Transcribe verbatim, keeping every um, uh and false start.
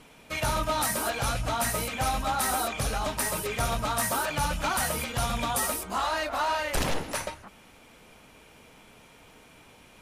रामा भला तारी रामा भला बोली रामा भला तारी रामा भाई भाई